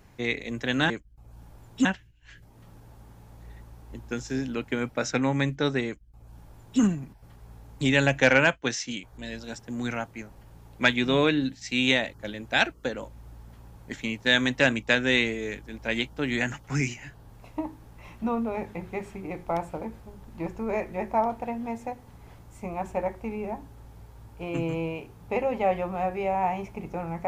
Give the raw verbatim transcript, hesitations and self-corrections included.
eh, entrenar. Eh, Entonces lo que me pasó al momento de ir a la carrera, pues sí, me desgasté muy rápido. Me ayudó el sí a calentar, pero definitivamente a la mitad de, del trayecto yo ya no podía. No, no, es, es que sí pasa eso. Yo estuve, yo estaba tres meses sin hacer actividad, Ujú. eh, pero ya yo me había inscrito en una